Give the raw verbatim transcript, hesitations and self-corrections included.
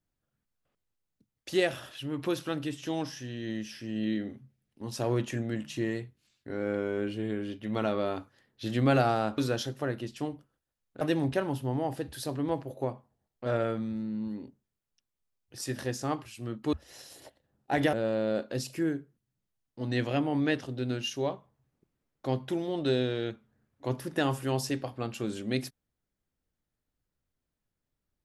Pierre, je me pose plein de questions. Je suis, je suis, mon cerveau est multier. Euh, j'ai, j'ai du mal à, j'ai du mal à poser à chaque fois la question. Gardez mon calme en ce moment, en fait, tout simplement pourquoi? Euh, c'est très simple. Je me pose à gar- euh, est-ce que on est vraiment maître de notre choix quand tout le monde, euh, quand tout est influencé par plein de choses? Je m'explique.